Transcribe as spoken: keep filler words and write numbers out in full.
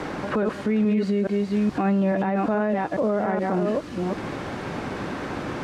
put free music on your iPod or iPhone.